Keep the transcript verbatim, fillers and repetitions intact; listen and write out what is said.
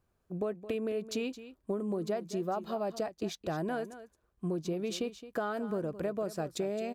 बडटी मेळची म्हूण म्हज्या जिवाभावाच्या इश्टानच म्हजे विशीं कान भरप रे बॉसाचे.